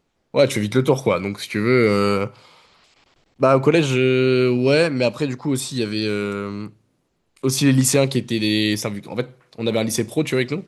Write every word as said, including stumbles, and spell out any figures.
Ouais, tu fais vite le tour, quoi. Donc, si tu veux. euh, Bah, au collège, euh, ouais, mais après, du coup, aussi, il y avait euh, aussi les lycéens qui étaient des. ça, vu qu'en fait, on avait un lycée pro, tu vois, avec nous.